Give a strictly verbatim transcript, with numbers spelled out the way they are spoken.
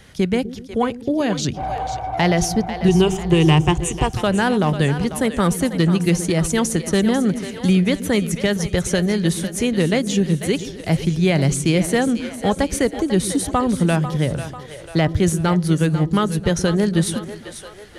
québec point org. À la suite d'une offre de la partie patronale lors d'un blitz intensif de négociation cette semaine, les huit syndicats du personnel de soutien de l'aide juridique, affiliés à la C S N, ont accepté de suspendre leur grève. La présidente du regroupement du personnel de soutien